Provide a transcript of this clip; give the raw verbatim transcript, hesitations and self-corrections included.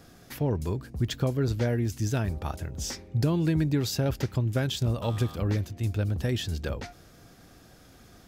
four book, which covers various design patterns. Don't limit yourself to conventional object-oriented implementations though.